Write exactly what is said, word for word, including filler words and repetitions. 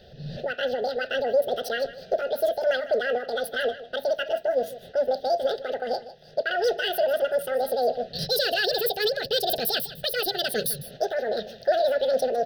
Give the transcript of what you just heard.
Boa tarde, Jober. Boa tarde, ouvintes da Itatiaia. Então, é preciso ter o maior cuidado ao pegar a estrada para evitar transtornos com os defeitos, né, que podem ocorrer e para aumentar a segurança na condução desse veículo. Em geral, a revisão se torna importante nesse processo. Quais são as recomendações? Então, Jober, uma revisão preventiva bem